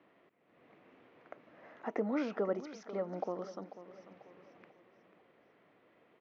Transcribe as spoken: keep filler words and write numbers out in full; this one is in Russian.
а ты можешь говорить писклявым голосом